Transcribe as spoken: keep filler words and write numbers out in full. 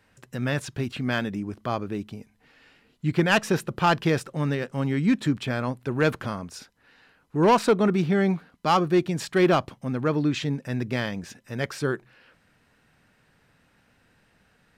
Emancipate Humanity with Bob Avakian. You can access the podcast on the on your YouTube channel, The RevComs. We're also going to be hearing Bob Avakian straight up on the revolution and the gangs, an excerpt